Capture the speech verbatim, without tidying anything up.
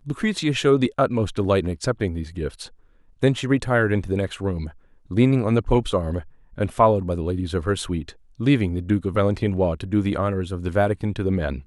Lucrezia showed the utmost delight in accepting these gifts. Then she retired into the next room, leaning on the Pope's arm, and followed by the ladies of her suite, leaving the Duke of Valentinois to do the honors of the Vatican to the men.